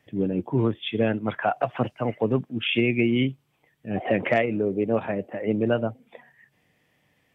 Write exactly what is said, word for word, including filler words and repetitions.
duwan ay ku hoos jiraan marka afartan qodob uu sheegayay tan ka iloobayna waxa ay tahay cimilada